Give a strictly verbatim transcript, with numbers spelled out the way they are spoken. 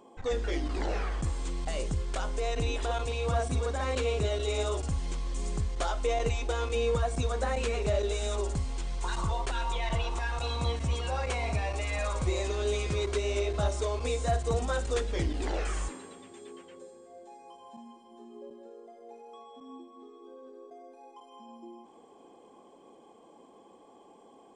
Hey, papi arriba mi wasi wata yegaleu. Papi arriba mi wasi wata yegaleu. Ako papi arriba mi silo yegaleu. Tem um limite, passou me da toma coisa.